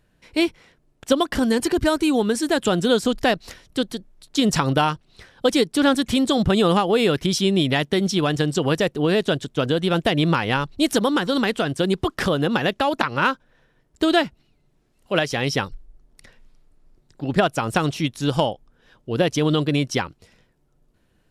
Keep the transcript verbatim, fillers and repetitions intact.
哎，怎么可能？这个标的我们是在转折的时候在就就进场的啊！而且就像是听众朋友的话，我也有提醒你来登记完成之后，我会在我会在转转折的地方带你买啊！你怎么买都是买转折，你不可能买在高档啊，对不对？后来想一想，股票涨上去之后，我在节目中跟你讲，